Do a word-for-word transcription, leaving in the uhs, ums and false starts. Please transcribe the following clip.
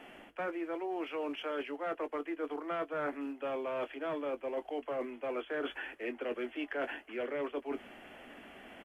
L'estadi de Luz, on s'ha jugat el partit de tornada de la final de la Copa de les Cercs entre el Benfica i el Reus Deportiu.